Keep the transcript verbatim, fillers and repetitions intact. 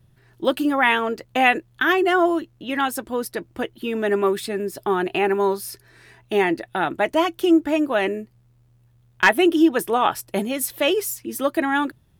looking around, and I know you're not supposed to put human emotions on animals, and um, but that king penguin, I think he was lost. And his face, he's looking around,